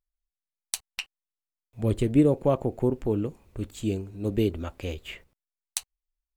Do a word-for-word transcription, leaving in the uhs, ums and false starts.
Boche biro kwako kor polo to chieng' nobed makech.